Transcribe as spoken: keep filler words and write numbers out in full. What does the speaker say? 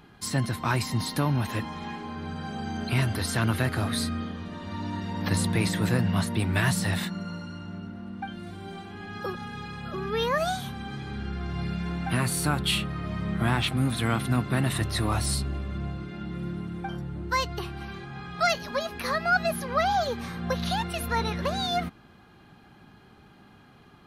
Scent of ice and stone with it. And the sound of echoes. The space within must be massive. Really? As such, rash moves are of no benefit to us. But... but we've come all this way! We can't just let it leave!